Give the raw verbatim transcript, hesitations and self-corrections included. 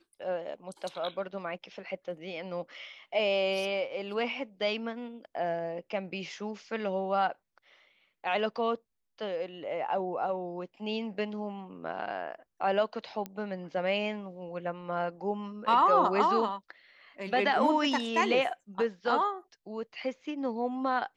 آه، متفقة برضو معاكي في الحتة دي انه آه، الواحد دايما آه، كان بيشوف اللي هو علاقات ال- او او اتنين بينهم آه، علاقة حب من زمان، ولما جم اه اتجوزوا اه ال- الامور بدأوا بتختلف. يلاقوا اه, آه. بالظبط، وتحسي ان هما